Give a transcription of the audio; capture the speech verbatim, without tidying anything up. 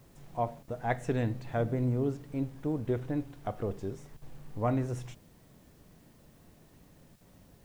of the accident have been used in two different approaches. One is a